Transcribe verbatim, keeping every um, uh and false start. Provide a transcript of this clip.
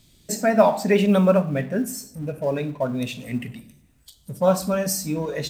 Specify the oxidation number of metals in the following coordination entity. The first one is C O H